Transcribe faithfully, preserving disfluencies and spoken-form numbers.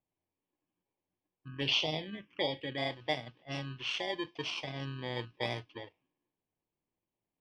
The sun thought about that and decided to send more brightly.